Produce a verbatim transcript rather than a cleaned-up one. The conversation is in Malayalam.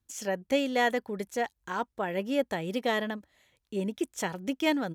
ശ്രദ്ധയില്ലാതെ കുടിച്ച ആ പഴകിയ തൈര് കാരണം എനിക്ക് ഛർദ്ദിക്കാൻ വന്നു.